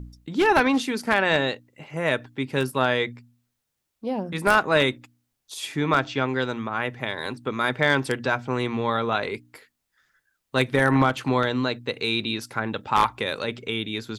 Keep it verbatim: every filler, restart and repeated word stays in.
Yeah, that means she was kind of hip because, like, yeah, she's not, like, too much younger than my parents, but my parents are definitely more, like, like, they're much more in, like, the eighties kind of pocket. Like, eighties was